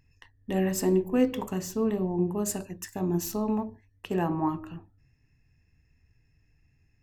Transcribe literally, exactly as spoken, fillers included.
Darasani kwetu Kasule huongoza katika masomo kila mwaka.